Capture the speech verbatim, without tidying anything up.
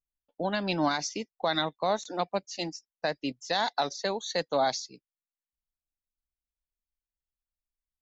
un aminoàcid quan el cos no pot sintetitzar el seu cetoàcid.